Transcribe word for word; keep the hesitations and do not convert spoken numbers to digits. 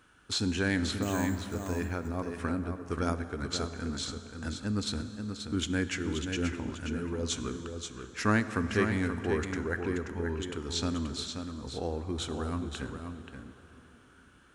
Saint James found that they had not a friend at the Vatican except Innocent, and Innocent, whose nature was gentle and irresolute, shrank from taking a course directly opposed to the sentiments of all who surrounded him.